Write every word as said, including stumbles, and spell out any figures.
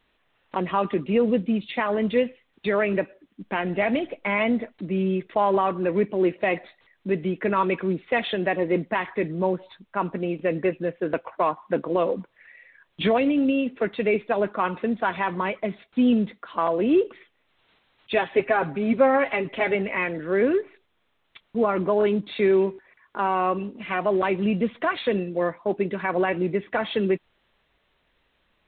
on how to deal with these challenges during the pandemic and the fallout and the ripple effect with the economic recession that has impacted most companies and businesses across the globe. Joining me for today's teleconference, I have my esteemed colleagues, Jessica Beaver and Kevin Andrews, who are going to um, have a lively discussion. We're hoping to have a lively discussion with